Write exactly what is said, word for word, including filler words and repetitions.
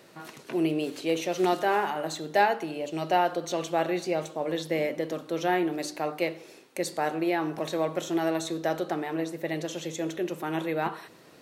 un i mig. I això es nota a la ciutat i es nota a tots els barris i als pobles de, de Tortosa, i només cal que, que es parli amb qualsevol persona de la ciutat o també amb les diferents associacions que ens ho fan arribar.